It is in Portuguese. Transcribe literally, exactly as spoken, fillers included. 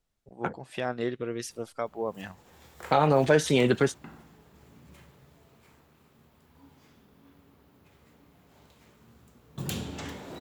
Vou confiar nele pra ver se vai ficar boa mesmo. Ah, não, vai sim. Aí depois.